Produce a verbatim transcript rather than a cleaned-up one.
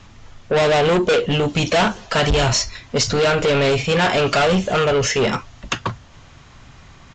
Guadalupe Lupita Carías, estudiante de medicina en Cádiz, Andalucía.